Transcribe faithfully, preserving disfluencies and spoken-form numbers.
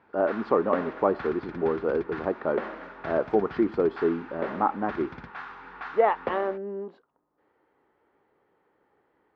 uh, sorry, not in his place, so this is more as a, as a head coach, uh, former Chiefs O C, uh, Matt Nagy. Yeah, and